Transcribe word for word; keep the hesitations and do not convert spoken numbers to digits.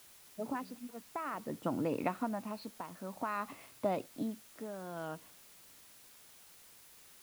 荷花是它的大的种类，然后呢，它是百合花的一个